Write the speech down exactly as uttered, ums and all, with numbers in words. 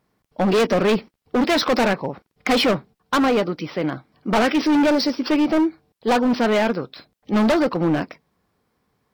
Ongi etorri, urte askotarako. Kaixo, Amaia dut izena. Badakizu ingelesez hitz egiten? Laguntza behar dut. Non daude komunak?